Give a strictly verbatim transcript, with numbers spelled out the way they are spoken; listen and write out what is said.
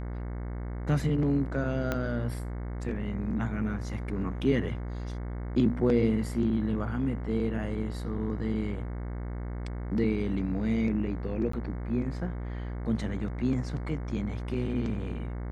casi nunca se ven las ganancias que uno quiere. Y pues si le vas a meter a eso de del inmueble y todo lo que tú piensas, cónchale, yo pienso que tienes que